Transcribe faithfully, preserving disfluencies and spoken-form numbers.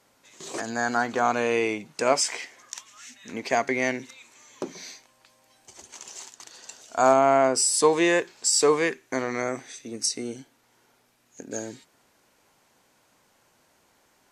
And then I got a Dusk, new cap again. Uh, Soviet, Soviet, I don't know if you can see it there.